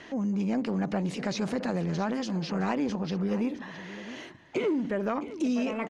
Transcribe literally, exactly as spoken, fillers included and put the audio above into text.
on diguem que una planificació feta de les hores, uns horaris, o com se volia dir, perdó, i... Per a la